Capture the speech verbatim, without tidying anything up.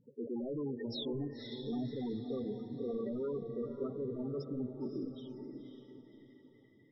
titular de Educación en un promontorio, rodeado por cuatro grandes municipios.